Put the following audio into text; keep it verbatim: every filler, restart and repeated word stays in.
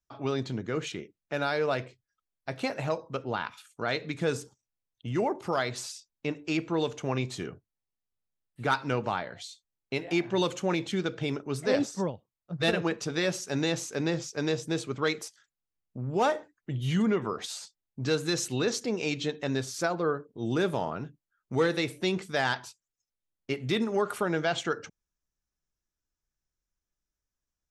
willing to negotiate. And I like, I can't help but laugh, right? Because your price in April of twenty-two got no buyers. In yeah. April of twenty-two, the payment was this. April. Okay. Then it went to this and this and this and this and this with rates. What universe does this listing agent and this seller live on where they think that it didn't work for an investor at